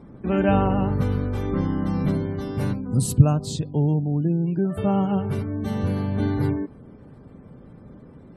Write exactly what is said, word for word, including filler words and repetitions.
Îți place omul lângă fac.